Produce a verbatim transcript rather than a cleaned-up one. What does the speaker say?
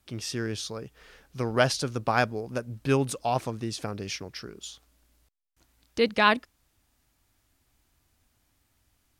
seriously the rest of the Bible that builds off of these foundational truths. Did God